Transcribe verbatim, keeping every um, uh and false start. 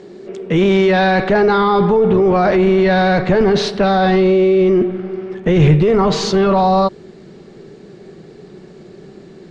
إياك نعبد وإياك نستعين اهدنا الصراط